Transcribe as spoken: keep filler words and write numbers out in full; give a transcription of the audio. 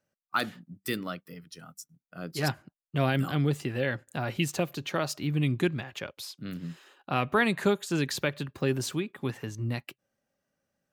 I didn't like David Johnson. Uh, just, yeah, no, I'm no. I'm with you there. Uh, he's tough to trust even in good matchups. Mm-hmm. Uh, Brandon Cooks is expected to play this week with his neck